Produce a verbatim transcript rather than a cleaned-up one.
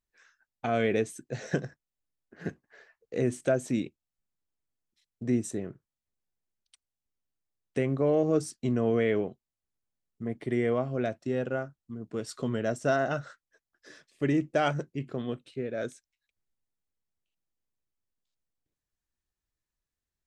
A ver, es, esta sí. Dice, tengo ojos y no veo. Me crié bajo la tierra. Me puedes comer asada, frita y como quieras.